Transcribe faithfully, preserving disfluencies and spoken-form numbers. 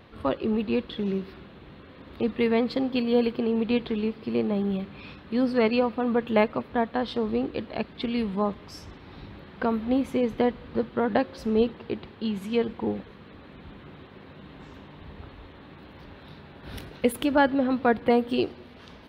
For immediate relief, ये prevention के लिए है लेकिन इमीडिएट रिलीफ के लिए नहीं है। Use very often but lack of data showing it actually works. Company says that the products make it easier गो। इसके बाद में हम पढ़ते हैं कि